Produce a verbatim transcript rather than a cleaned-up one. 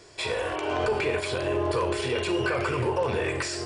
Po pierwsze, to przyjaciółka klubu Onyx.